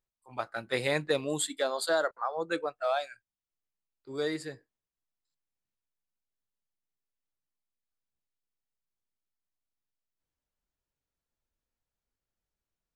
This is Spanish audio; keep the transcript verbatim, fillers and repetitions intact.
con bastante gente, música, no sé, armamos de cuánta vaina. ¿Tú qué dices?